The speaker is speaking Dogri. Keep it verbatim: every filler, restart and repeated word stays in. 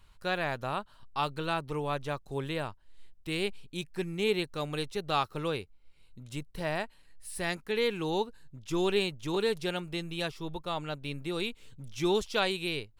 घरै दा अगला दरोआजा खोह्‌लेआ ते इक न्हेरे कमरे च दाखल होए जित्थै सैंकड़े लोक जोरें-जोरें जनमदिन दियां शुभ-कामनां दिंदे होई जोश च आई गे।